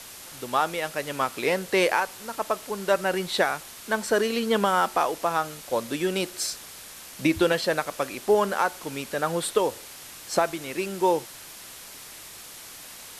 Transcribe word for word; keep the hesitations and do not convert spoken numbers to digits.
Dumami ang kanyang mga kliyente at nakapagpundar na rin siya ng sarili niya mga paupahang condo units. Dito na siya nakapag-ipon at kumita ng husto. Sabi ni Ringo,